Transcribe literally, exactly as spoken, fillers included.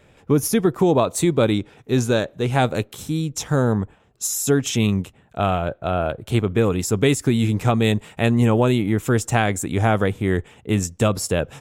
What's super cool about TubeBuddy is that they have a key term searching uh, uh, capability. So basically you can come in and, you know, one of your first tags that you have right here is dubstep.